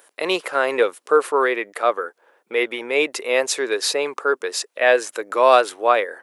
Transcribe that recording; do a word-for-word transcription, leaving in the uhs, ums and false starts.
Any kind of perforated cover may be made to answer the same purpose as the gauze wire.